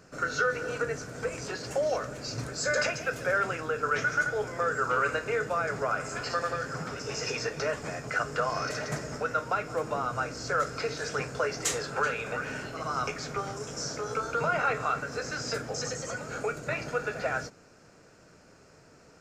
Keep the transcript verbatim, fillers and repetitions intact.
preserving even its basest forms. Take the barely literate triple murderer in the nearby riot. He's a dead man come dawn. When the microbomb I surreptitiously placed in his brain explodes. My hypothesis is simple. When faced with the task